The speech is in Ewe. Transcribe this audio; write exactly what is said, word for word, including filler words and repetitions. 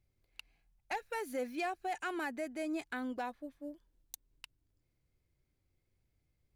Eƒe zevia ƒe amadede nye aŋgba ƒuƒu.